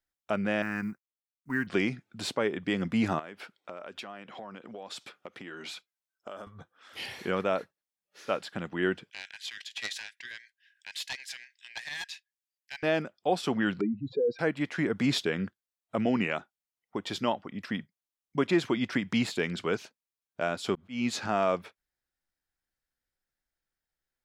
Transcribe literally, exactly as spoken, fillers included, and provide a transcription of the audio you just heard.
And then, weirdly, despite it being a beehive, uh, a giant hornet wasp appears. Um, you know, that that's kind of weird. And it starts to chase after him and stings him in the head. And then, also weirdly, he says, how do you treat a bee sting? Ammonia, which is not what you treat, which is what you treat bee stings with. Uh, so bees have